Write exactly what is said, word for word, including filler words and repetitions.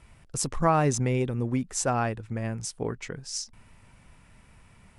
a surprise made on the weak side of man's fortress.